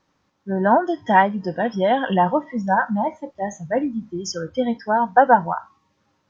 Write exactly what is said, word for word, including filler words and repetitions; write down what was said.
Le Landtag de Bavière la refusa mais accepta sa validité sur le territoire bavarois.